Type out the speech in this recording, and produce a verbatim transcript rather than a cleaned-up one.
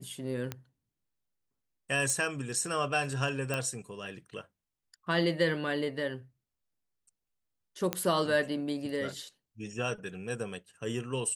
düşünüyorum. Yani sen bilirsin ama bence halledersin kolaylıkla. Hallederim, hallederim. Çok sağ ol verdiğin bilgiler Güzel. için. Rica ederim. Ne demek? Hayırlı olsun.